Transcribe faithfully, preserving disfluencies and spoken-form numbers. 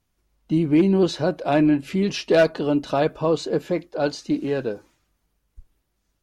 Die Venus hat einen viel stärkeren Treibhauseffekt als die Erde.